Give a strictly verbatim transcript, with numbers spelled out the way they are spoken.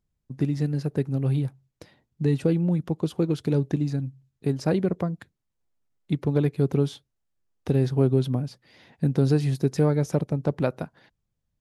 utilicen esa tecnología. De hecho, hay muy pocos juegos que la utilizan. El Cyberpunk y póngale que otros tres juegos más. Entonces, si usted se va a gastar tanta plata